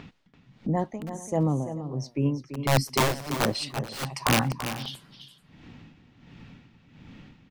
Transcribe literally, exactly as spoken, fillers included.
Nothing similar was being produced in English at the time.